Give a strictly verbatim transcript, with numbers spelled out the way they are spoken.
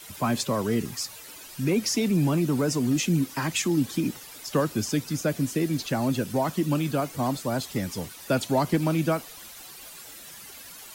five-star ratings. Make saving money the resolution you actually keep. Start the sixty second savings challenge at rocketmoney dot com slash cancel. That's rocketmoney dot com.